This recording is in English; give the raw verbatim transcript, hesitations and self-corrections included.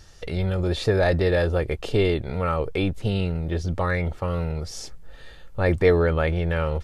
You know, the shit that I did as, like, a kid when I was eighteen, just buying phones. Like, they were, like, you know,